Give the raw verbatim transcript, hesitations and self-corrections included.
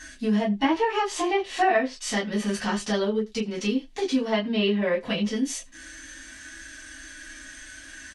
"You had better have said at first," said Missus Costello with dignity, "that you had made her acquaintance."